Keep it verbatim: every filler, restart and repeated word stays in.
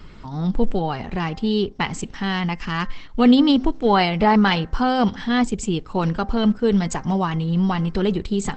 ของผู้ป่วยรายที่แปดสิบห้านะคะวันนี้มีผู้ป่วยรายใหม่เพิ่มห้าสิบสี่คนก็เพิ่มขึ้นมาจากเมื่อวานนี้วันนี้ตัวเลขอยู่ที่